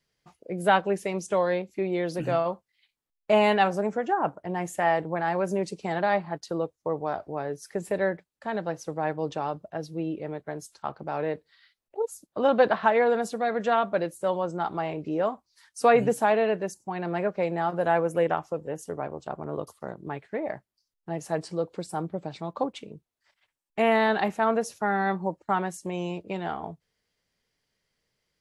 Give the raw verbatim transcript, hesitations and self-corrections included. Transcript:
exactly same story a few years mm-hmm. ago. And I was looking for a job. And I said, when I was new to Canada, I had to look for what was considered kind of like survival job, as we immigrants talk about it. It was a little bit higher than a survivor job, but it still was not my ideal. So I mm-hmm. decided at this point, I'm like, okay, now that I was laid off of this survival job, I'm going to look for my career. And I decided to look for some professional coaching. And I found this firm who promised me, you know,